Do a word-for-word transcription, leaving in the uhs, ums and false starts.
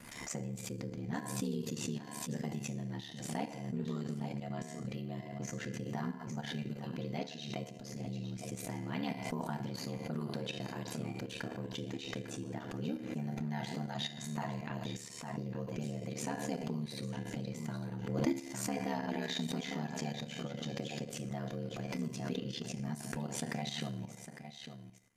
с одиннадцати до двенадцати ю ти си. Заходите на наш сайт в любое удобное для вас время. Вы слушаете там ваши любимые передачи, читайте последние новости Сайманя по адресу ru точка ар ти ай точка о джи точка ти дабл ю. Я напоминаю, что наш старый адрес, его переадресация полностью уже перестала работать с сайта russian точка ар ти ай точка о джи точка ти дабл ю, поэтому теперь ищите нас по сокращенной. сокращенной.